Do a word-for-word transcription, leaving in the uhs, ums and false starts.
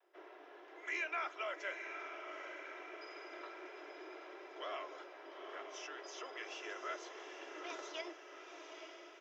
Mir nach, Leute! Wow, ganz schön zugig hier, was? Ein bisschen.